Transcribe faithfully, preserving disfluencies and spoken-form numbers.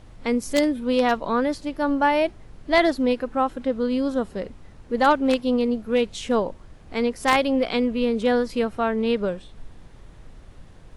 And since we have honestly come by it, let us make a profitable use of it, without making any great show, and exciting the envy and jealousy of our neighbors.